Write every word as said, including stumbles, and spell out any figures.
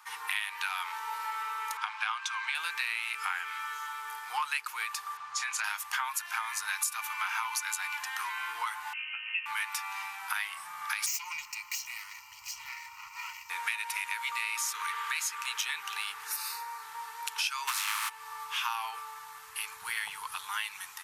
and um, I'm down to a meal a day. I'm more liquid since I have pounds and pounds of that stuff in my house as I need to build more. I I so need to clear it, clear it, and meditate every day. So it basically gently shows you how and where your alignment is.